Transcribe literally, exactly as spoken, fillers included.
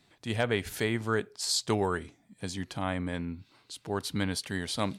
Do you have a favorite story as your time in sports ministry or some